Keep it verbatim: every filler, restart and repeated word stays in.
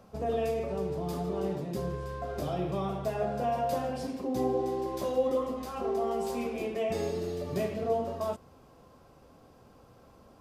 Teleitä maalainen, taivaan täyttää täysi kuu, oudon harmaan sininen, metron